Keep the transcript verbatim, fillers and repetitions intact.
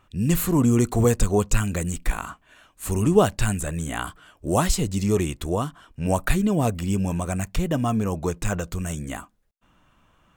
Nĩ bũrũri ũrĩkũ wetagwo Tanganyika? Bũrũri wa Tanzania wacenjirio rĩtwa mwaka-inĩ wa ngiri ĩmwe magana kenda ma mĩrongo ĩtandatũ na inya.